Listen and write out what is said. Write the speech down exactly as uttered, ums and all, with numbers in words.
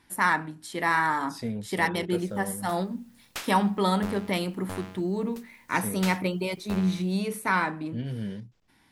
sabe? Tirar, Sim, sim, tirar minha habilitação, né? habilitação, que é um plano que eu tenho para o futuro, assim, Sim. aprender a dirigir, sabe? Uhum.